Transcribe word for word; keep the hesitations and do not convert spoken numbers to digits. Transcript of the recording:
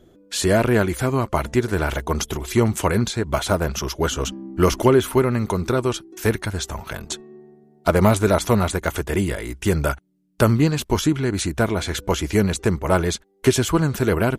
se ha realizado a partir de la reconstrucción forense basada en sus huesos, los cuales fueron encontrados cerca de Stonehenge. Además de las zonas de cafetería y tienda, también es posible visitar las exposiciones temporales que se suelen celebrar